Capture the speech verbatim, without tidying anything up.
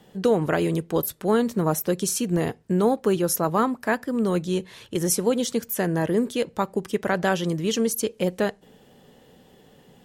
дом в районе Потс-Пойнт на востоке Сиднея. Но, по ее словам, как и многие, из-за сегодняшних цен на рынке покупки и продажи недвижимости – это